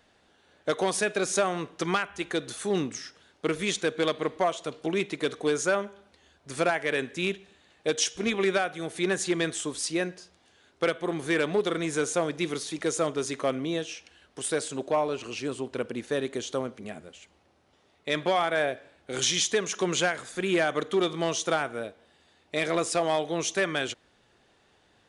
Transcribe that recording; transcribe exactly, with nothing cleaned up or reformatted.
A concentração temática de fundos prevista pela proposta política de coesão deverá garantir a disponibilidade de um financiamento suficiente para promover a modernização e diversificação das economias, processo no qual as regiões ultraperiféricas estão empenhadas. Embora registremos, como já referi, a abertura demonstrada em relação a alguns temas